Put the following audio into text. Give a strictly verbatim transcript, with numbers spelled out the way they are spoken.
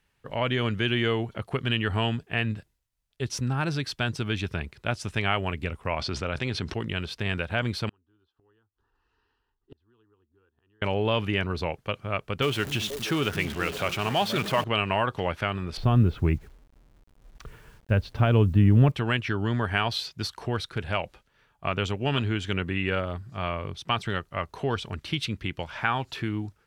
audio and video equipment in your home, and it's not as expensive as you think. That's the thing I want to get across, is that I think it's important you understand that having someone do this for you is really, really good, and you're going to love the end result. But uh, but those are just two of the things we're going to touch on. I'm also going to talk about an article I found in The Sun this week that's titled, "Do You Want to Rent Your Room or House? This Course Could Help." Uh, there's a woman who's going to be uh, uh, sponsoring a, a course on teaching people how to